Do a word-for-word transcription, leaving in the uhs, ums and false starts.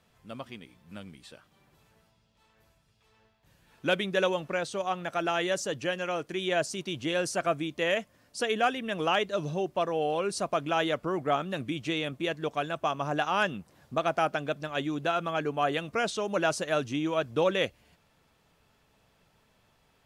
na makinig ng misa. Labing dalawang preso ang nakalaya sa General Trias City Jail sa Cavite sa ilalim ng Light of Hope Parole sa paglaya program ng B J M P at lokal na pamahalaan. Makatatanggap ng ayuda ang mga lumayang preso mula sa L G U at D O L E.